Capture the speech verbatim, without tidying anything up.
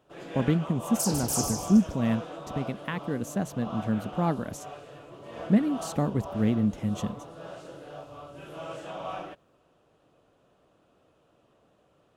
or being consistent enough with their food plan to make an accurate assessment in terms of progress. Many start with great intentions,